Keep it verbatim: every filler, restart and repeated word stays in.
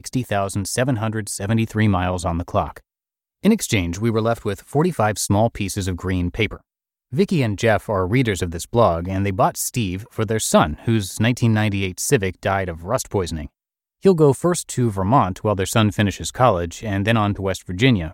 sixty thousand seven hundred seventy-three miles on the clock. In exchange, we were left with forty-five small pieces of green paper. Vicky and Jeff are readers of this blog, and they bought Steve for their son, whose nineteen ninety-eight Civic died of rust poisoning. He'll go first to Vermont while their son finishes college, and then on to West Virginia,